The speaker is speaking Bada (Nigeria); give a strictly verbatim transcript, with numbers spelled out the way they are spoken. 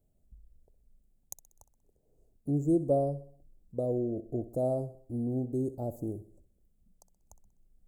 Nzeba bau oka nube afe.